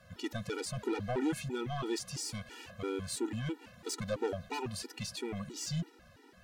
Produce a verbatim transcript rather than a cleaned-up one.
qui est intéressant que la banlieue finalement investisse euh, ce lieu, parce que d'abord on parle de cette question ici,